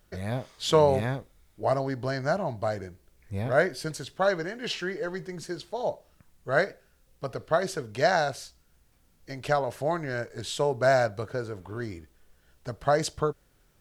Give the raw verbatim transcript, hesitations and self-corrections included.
Yeah. So yeah. why don't we blame that on Biden? Yeah. Right? Since it's private industry, everything's his fault, right? But the price of gas in California is so bad because of greed. The price per